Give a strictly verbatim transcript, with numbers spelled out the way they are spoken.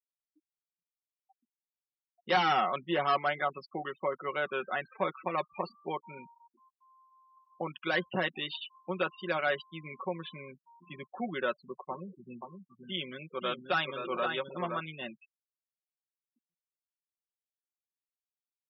Ja, und wir haben ein ganzes Vogelvolk gerettet, ein Volk voller Postboten und gleichzeitig unser Ziel erreicht, diesen komischen, diese Kugel da zu bekommen, diesen Demons oder Diamond oder wie auch immer man ihn nennt.